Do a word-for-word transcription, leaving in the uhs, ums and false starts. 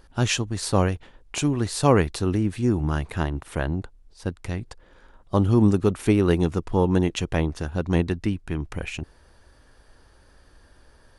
"I shall be sorry, truly sorry, to leave you, my kind friend," said Kate, on whom the good feeling of the poor miniature painter had made a deep impression.